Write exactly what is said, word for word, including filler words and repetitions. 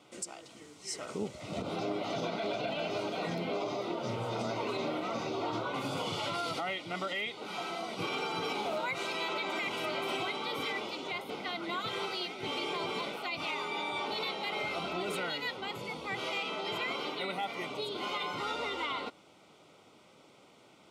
inside. So cool. All right, number eight. It would have to be. I told her that.